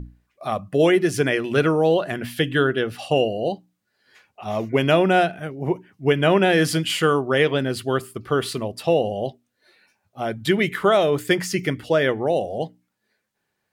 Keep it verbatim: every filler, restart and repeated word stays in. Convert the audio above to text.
Uh, Boyd is in a literal and figurative hole. Uh, Winona w- Winona isn't sure Raylan is worth the personal toll. Uh, Dewey Crow thinks he can play a role.